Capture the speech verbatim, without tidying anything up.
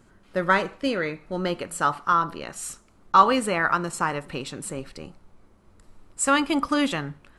The right theory will make itself obvious. Always err on the side of patient safety. So in conclusion,